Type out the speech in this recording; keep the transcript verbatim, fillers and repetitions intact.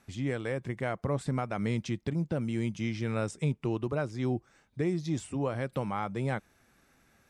Energia elétrica a aproximadamente trinta mil indígenas em todo o Brasil desde sua retomada em agosto.